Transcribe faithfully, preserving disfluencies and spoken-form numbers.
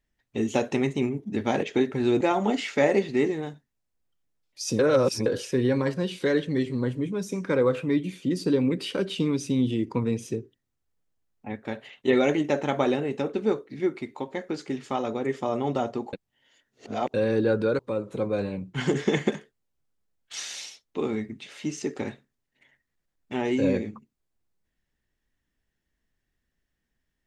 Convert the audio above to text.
Ele tá, também tem mu- várias coisas pra resolver. Dá umas férias dele, né? Sim, é, assim, acho que seria mais nas férias mesmo, mas mesmo assim, cara, eu acho meio difícil, ele é muito chatinho, assim, de convencer. Aí, o cara... E agora que ele tá trabalhando, então, tu viu, viu que qualquer coisa que ele fala agora, ele fala, não dá, tô com... Dá. É, ele adora pato trabalhando. Pô, é difícil, cara. É, Aí,